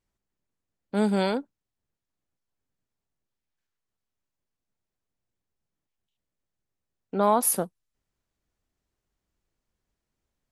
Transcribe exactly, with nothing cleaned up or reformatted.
Uhum. Nossa.